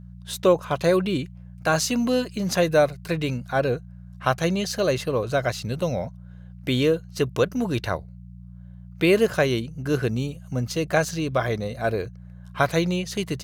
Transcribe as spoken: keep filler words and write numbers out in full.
Stuck हाथायावदि दासिमबो इनसाइडार trading आरो हाथाइनि सोलाय-सोल' जागासिनो दङ, बेयो जोबोद मुगैथाव। बे रोखायै गोहोनि मोनसे गाज्रि बाहायनाय आरो हाथाइनि सैथोथि